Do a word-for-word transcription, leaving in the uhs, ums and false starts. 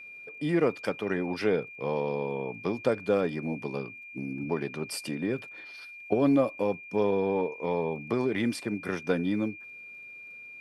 Ирод, который уже, э, был тогда, ему было, м, более двадцати лет, он, э, по э, был римским гражданином.